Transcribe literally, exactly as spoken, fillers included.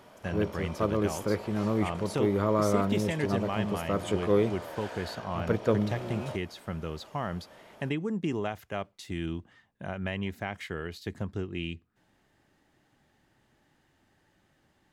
padali strechy na nových športových halách a nie ešte na takomto starčekovi. A pritom and they wouldn't be left up to uh, manufacturers to completely